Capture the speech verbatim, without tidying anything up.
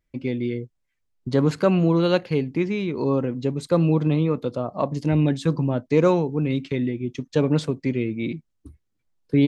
के लिए। जब उसका मूड होता था खेलती थी, और जब उसका मूड नहीं होता था, अब जितना मर्जी से घुमाते रहो वो नहीं खेलेगी, चुपचाप अपना सोती रहेगी। तो